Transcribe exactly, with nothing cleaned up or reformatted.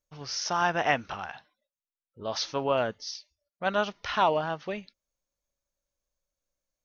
Cyber Empire. Lost for words. Run out of power, have we?